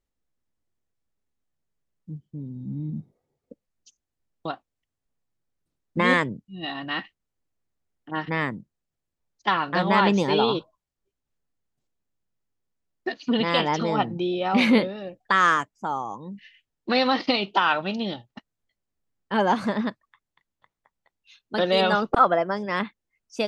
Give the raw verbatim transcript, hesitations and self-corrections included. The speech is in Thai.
อื้อหือปวดไม่น่านเหนือนะอ่ะน่านสามจังหอ้าวน่านวัดสิ ไม่เหนือเหรอ เหนืน่าอนจังหวัดแล้วหนึ่ง เดียวเออ ตากสองไม่ไม่ตากไม่เหนือเอาเหรอ เมื่อกี้เร็วน้องตอบอะไรบ้างนะเชียง